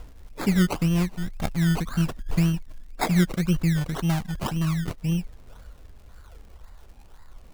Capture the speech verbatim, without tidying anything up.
She hates the movement that means a constant pain. She hates everything that is not what that mind is.